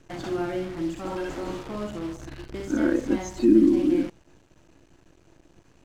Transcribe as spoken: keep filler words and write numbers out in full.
that you are in control of both portals. This Alright, let's do